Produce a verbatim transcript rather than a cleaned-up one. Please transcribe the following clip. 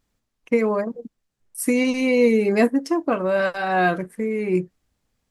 Qué bueno. Sí, me has hecho acordar, sí.